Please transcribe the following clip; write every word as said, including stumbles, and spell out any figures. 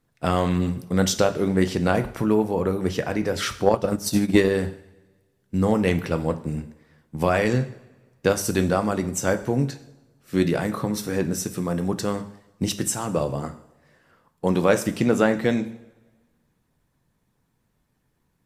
Ähm, und anstatt irgendwelche Nike-Pullover oder irgendwelche Adidas-Sportanzüge, No-Name-Klamotten, weil das zu dem damaligen Zeitpunkt für die Einkommensverhältnisse für meine Mutter nicht bezahlbar war. Und du weißt, wie Kinder sein können.